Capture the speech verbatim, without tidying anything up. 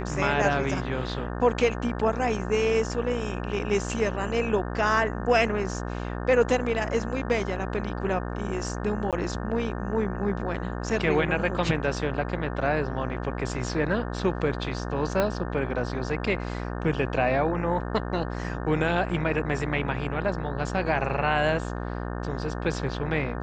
irse de la risa, Maravilloso. porque el tipo a raíz de eso le, le, le cierran el local. Bueno, es, pero termina, es muy bella la película y es de humor, es muy, muy, muy buena. Se Qué ríe buena uno mucho. recomendación la que me traes, Moni, porque sí suena súper chistosa, súper graciosa y que pues le trae a uno una, ima- me, me imagino a las monjas agarradas, entonces pues eso me,